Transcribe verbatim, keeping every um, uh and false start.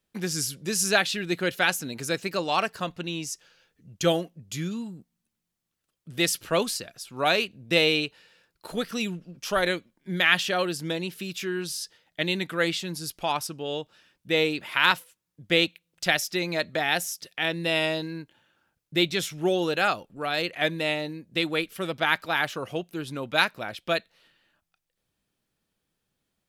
This is this is actually really quite fascinating because I think a lot of companies don't do this process, right? They quickly try to mash out as many features and integrations as possible. They half-bake testing at best, and then they just roll it out, right? And then they wait for the backlash or hope there's no backlash. But